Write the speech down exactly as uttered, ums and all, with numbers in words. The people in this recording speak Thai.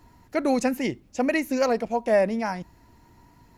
ก็ดูฉันสิฉันไม่ได้ซื้ออะไรก็เพราะแกนี่ไง